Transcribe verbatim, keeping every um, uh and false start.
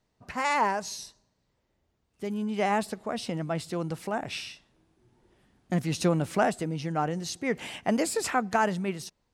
pass, then you need to ask the question, am I still in the flesh? And if you're still in the flesh, that means you're not in the Spirit. And this is how God has made it so